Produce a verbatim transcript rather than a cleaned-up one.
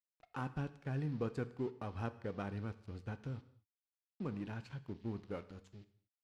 आपातकालीन बचतको अभावका बारेमा सोच्दा त म निराशाको बोध गर्दछु।